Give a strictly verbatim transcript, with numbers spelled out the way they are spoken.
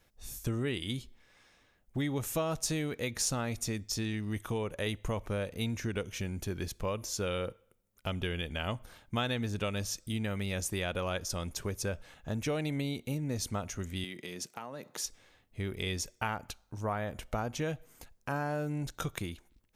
Three, we were far too excited to record a proper introduction to this pod, so I'm doing it now. My name is Adonis, you know me as the Adelites on Twitter, and joining me in this match review is Alex, who is at Riot Badger, and Cookie.